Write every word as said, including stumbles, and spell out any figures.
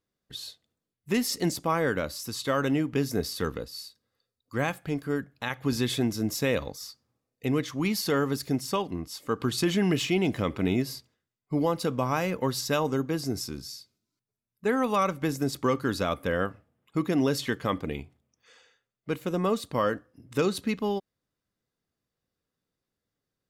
This inspired us to start a new business service, Graf Pinkert Acquisitions and Sales, in which we serve as consultants for precision machining companies who want to buy or sell their businesses. There are a lot of business brokers out there who can list your company, but for the most part, those people